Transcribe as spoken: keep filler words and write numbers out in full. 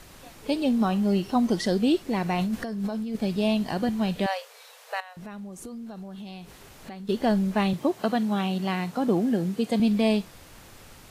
Thế nhưng mọi người không thực sự biết là bạn cần bao nhiêu thời gian ở bên ngoài trời. Và vào mùa xuân và mùa hè, bạn chỉ cần vài phút ở bên ngoài là có đủ lượng vitamin D.